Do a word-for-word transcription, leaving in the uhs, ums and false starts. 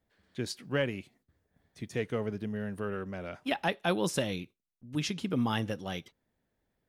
just ready to take over the Dimir inverter meta. Yeah, I, I will say we should keep in mind that like